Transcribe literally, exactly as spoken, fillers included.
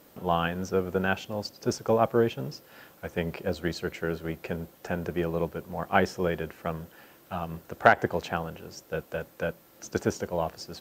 lines of the national statistical operations. I think as researchers we can tend to be a little bit more isolated from um, the practical challenges that, that, that statistical offices